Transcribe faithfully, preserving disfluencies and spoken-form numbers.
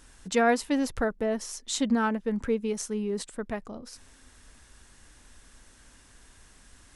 Jars for this purpose should not have been previously used for pickles.